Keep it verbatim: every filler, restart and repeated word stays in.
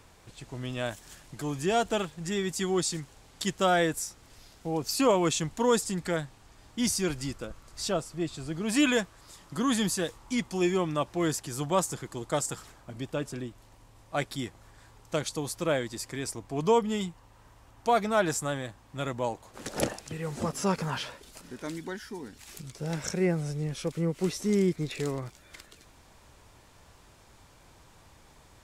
У меня Гладиатор девять и восемь, китаец. Вот, все, в общем, простенько и сердито. Сейчас вещи загрузили, грузимся и плывем на поиски зубастых и клыкастых обитателей Оки. Так что устраивайтесь, кресло поудобней. Погнали с нами на рыбалку. Берем подсак наш. Да там небольшой. Да хрен с ним, чтоб не упустить ничего.